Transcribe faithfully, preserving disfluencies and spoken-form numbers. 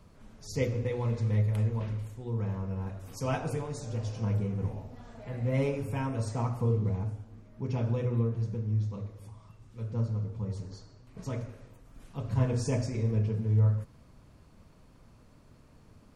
statement they wanted to make, and I didn't want them to fool around, and I, so that was the only suggestion I gave at all. And they found a stock photograph, which I've later learned has been used like a dozen other places. It's like a kind of sexy image of New York